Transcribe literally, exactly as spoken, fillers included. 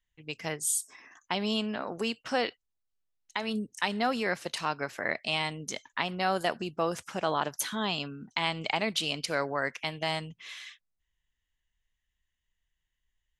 because I mean, we put, I mean, I know you're a photographer, and I know that we both put a lot of time and energy into our work. And then